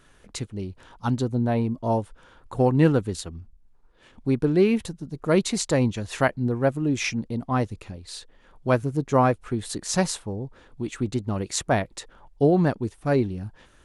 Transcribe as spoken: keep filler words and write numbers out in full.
actively under the name of Kornilovism. We believed that the greatest danger threatened the revolution in either case, whether the drive proved successful, which we did not expect, or met with failure.